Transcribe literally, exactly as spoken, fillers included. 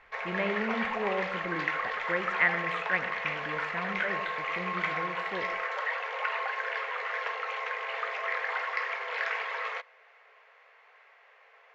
You may lean towards a belief that great animal strength may be a sound base for changes of all sorts.